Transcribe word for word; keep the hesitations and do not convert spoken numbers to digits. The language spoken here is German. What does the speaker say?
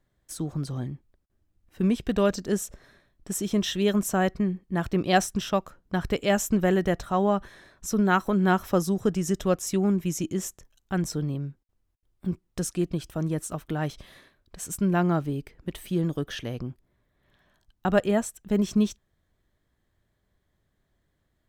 suchen sollen. Für mich bedeutet es, dass ich in schweren Zeiten, nach dem ersten Schock, nach der ersten Welle der Trauer, so nach und nach versuche, die Situation, wie sie ist, anzunehmen. Und das geht nicht von jetzt auf gleich. Das ist ein langer Weg mit vielen Rückschlägen. Aber erst, wenn ich nicht